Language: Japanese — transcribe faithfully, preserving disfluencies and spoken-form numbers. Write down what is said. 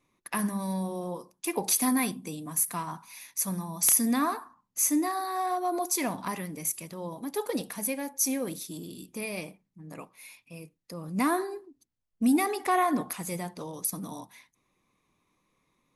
あのー結構汚いって言いますか、その砂砂はもちろんあるんですけど、まあ、特に風が強い日で、なんだろう、えっと、南、南からの風だと、その、